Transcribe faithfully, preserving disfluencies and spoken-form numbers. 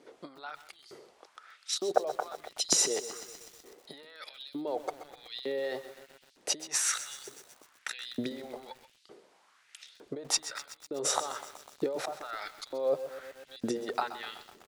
Sou kula-kula betise ye olema okubo ye tisra tribingo. Betis a wi dansra ye ofata ke bedi anian.